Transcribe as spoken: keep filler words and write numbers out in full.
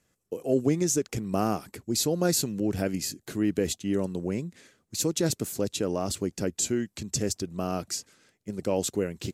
or wingers that can mark. We saw Mason Wood have his career best year on the wing. We saw Jasper Fletcher last week take two contested marks in the goal square and kick